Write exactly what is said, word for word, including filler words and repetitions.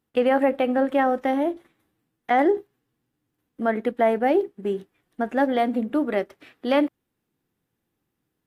Area of rectangle क्या होता है, एल मल्टीप्लाई बाई बी, मतलब लेंथ इंटू ब्रेथ। लेंथ